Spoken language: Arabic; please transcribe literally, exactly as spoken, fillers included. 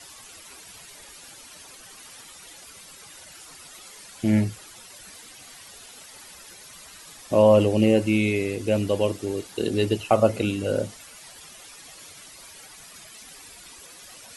مم. اه الأغنية دي جامدة برضو، بت- بتحرك ال...